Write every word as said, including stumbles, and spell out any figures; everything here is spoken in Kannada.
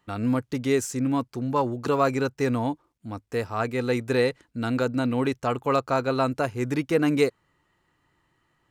ನನ್ಮಟ್ಟಿಗೆ ಸಿನ್ಮಾ ತುಂಬಾ ಉಗ್ರವಾಗಿರತ್ತೇನೋ ಮತ್ತೆ ಹಾಗೆಲ್ಲ ಇದ್ರೆ ನಂಗದ್ನ ನೋಡಿ ತಡ್ಕೊಳಕ್ಕಾಗಲ್ಲ ಅಂತ ಹೆದ್ರಿಕೆ ನಂಗೆ.